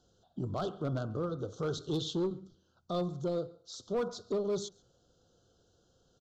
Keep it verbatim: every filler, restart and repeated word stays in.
You might remember the first issue of the Sports Illustrated